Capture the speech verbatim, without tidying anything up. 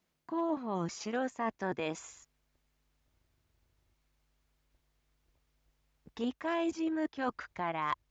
広報城里です。議会事務局から